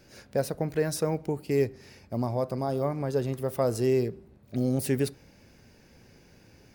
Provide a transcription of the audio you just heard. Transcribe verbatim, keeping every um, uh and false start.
Peço a compreensão porque é uma rota maior, mas a gente vai fazer um serviço